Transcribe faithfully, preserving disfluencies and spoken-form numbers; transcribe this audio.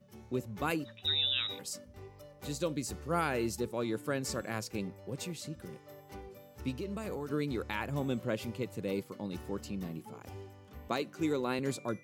with Byte. Just don't be surprised if all your friends start asking, what's your secret? Begin by ordering your at-home impression kit today for only fourteen ninety-five. Byte clear aligners are